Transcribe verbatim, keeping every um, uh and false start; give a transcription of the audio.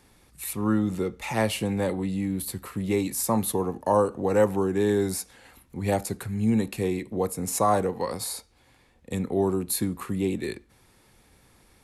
through the passion that we use to create some sort of art, whatever it is, we have to communicate what's inside of us in order to create it.